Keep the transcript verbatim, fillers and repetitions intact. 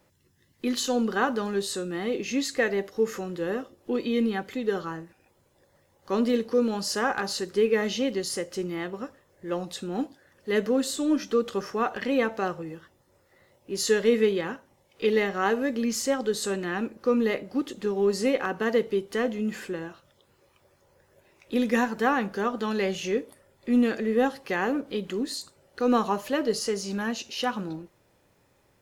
Il sombra dans le sommeil jusqu'à des profondeurs où il n'y a plus de râle. Quand il commença à se dégager de ces ténèbres, lentement, les beaux songes d'autrefois réapparurent. Il se réveilla, et les rêves glissèrent de son âme comme les gouttes de rosée à bas des pétales d'une fleur. Il garda encore dans les yeux une lueur calme et douce, comme un reflet de ces images charmantes.